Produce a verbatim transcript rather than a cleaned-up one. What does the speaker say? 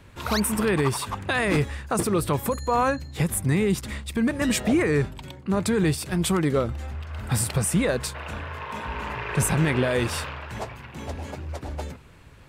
Konzentrier dich. Hey, hast du Lust auf Football? Jetzt nicht. Ich bin mitten im Spiel. Natürlich, entschuldige. Was ist passiert? Das haben wir gleich.